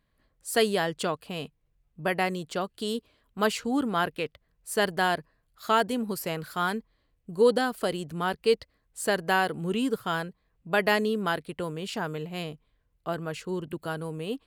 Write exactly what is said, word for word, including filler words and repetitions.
سیال چوک ہیں بڈانی چوک کی مشہور مارکیٹ سردار خادم حسین خان، گودا فرید مارکیٹ سردار مرید خان بڈانی مارکیٹوں میں شامل ہیں اور مشہور دکانوں میں